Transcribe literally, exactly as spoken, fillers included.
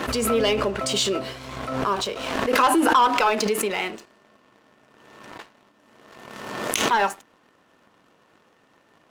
Disneyland competition, Archie. The cousins aren't going to Disneyland. I asked.